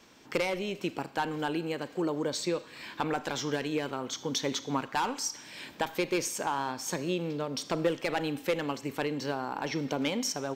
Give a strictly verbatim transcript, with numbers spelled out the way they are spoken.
crèdit i, per tant, una línia de col·laboració amb la tresoreria dels Consells Comarcals. De fet, és seguint també el que venim fent amb els diferents ajuntaments. Sabeu